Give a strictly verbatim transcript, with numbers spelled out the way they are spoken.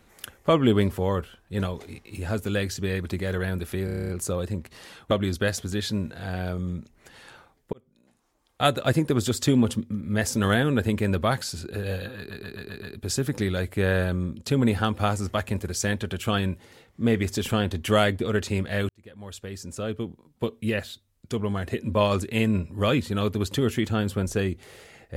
Probably wing forward. You know, he has the legs to be able to get around the field, so I think probably his best position. Um, but I, I think there was just too much messing around, I think, in the backs, uh, specifically, like um, too many hand passes back into the centre to try and, maybe it's just trying to drag the other team out to get more space inside, but, but yet Dublin weren't hitting balls in right. You know, there was two or three times when, say,